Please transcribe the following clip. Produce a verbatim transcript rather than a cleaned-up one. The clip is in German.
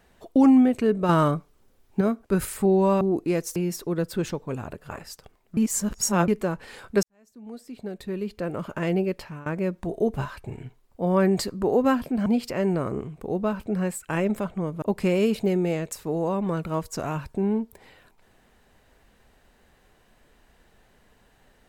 unmittelbar, ne, bevor du jetzt gehst oder zur Schokolade greifst. Wie passiert da? Das heißt, du musst dich natürlich dann auch einige Tage beobachten. Und beobachten nicht ändern. Beobachten heißt einfach nur, okay, ich nehme mir jetzt vor, mal drauf zu achten,